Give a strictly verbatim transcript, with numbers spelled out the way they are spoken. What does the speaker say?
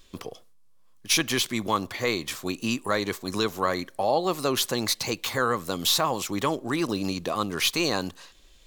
simple. It should just be one page. If we eat right, if we live right, all of those things take care of themselves. We don't really need to understand